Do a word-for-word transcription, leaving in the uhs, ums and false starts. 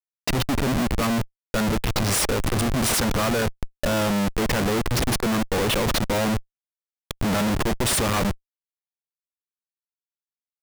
Techniken und dann, dann wirklich dieses äh, versuchen, das zentrale ähm, Data Lake insgesamt bei euch aufzubauen und dann einen Fokus zu haben,